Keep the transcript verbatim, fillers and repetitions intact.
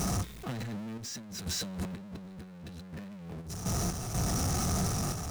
I had no sense of self and didn't believe that I deserved anything.